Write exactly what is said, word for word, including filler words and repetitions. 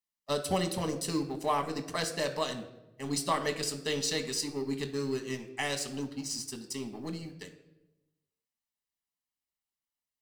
uh, twenty twenty-two before I really press that button and we start making some things shake and see what we can do and add some new pieces to the team. But what do you think?